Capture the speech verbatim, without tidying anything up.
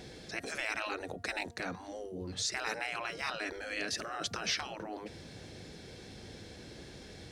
Se ei vierellä niin kuin kenenkään muun. Siellähän ei ole jälleenmyyjä, siellä on ainoastaan showroom.